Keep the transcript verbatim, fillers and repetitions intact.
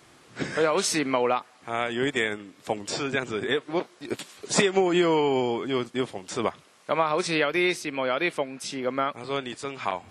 佢又好羨慕啦。啊，有一點諷刺，這樣子，誒，我羨慕又又又諷刺吧。咁啊，好似有啲羨慕，有啲諷刺咁樣。他說：你真好。